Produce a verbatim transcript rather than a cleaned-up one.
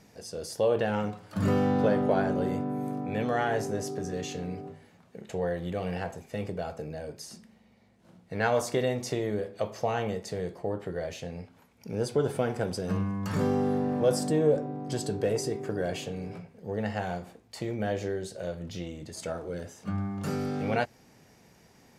So slow it down, play it quietly, memorize this position to where you don't even have to think about the notes. And now let's get into applying it to a chord progression. And this is where the fun comes in. Let's do just a basic progression. We're gonna have two measures of G to start with. And when I